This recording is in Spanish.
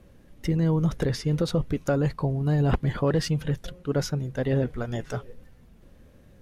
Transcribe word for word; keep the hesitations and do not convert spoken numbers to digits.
Tiene unos trescientos hospitales con una de las mejores infraestructuras sanitarias del planeta.